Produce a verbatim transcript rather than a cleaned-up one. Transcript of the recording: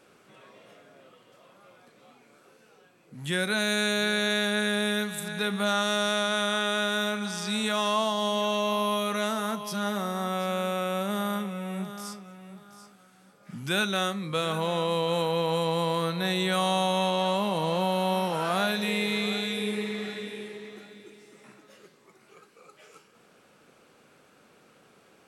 گرفته بر زیارتت دلم بهانه یا علی،